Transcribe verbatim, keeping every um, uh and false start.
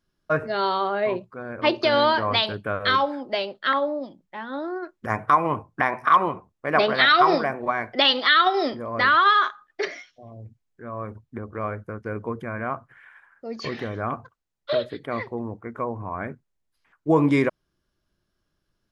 Ơi, Rồi, ok, thấy ok, chưa? rồi Đàn từ từ. ông, đàn ông. Đó, Đàn ông, đàn ông, phải đọc đàn là đàn ông ông, đàng hoàng. đàn ông. Rồi, Đó, rồi, rồi, được rồi, từ từ cô chờ đó, ôi cô trời. chờ đó. Tôi sẽ cho cô một cái câu hỏi. Quần gì